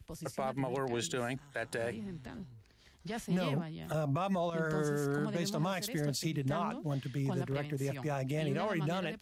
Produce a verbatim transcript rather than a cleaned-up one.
what Bob Mueller was doing that day? No, uh, Bob Mueller, based on my experience, he did not want to be the director of the F B I again. He'd already done it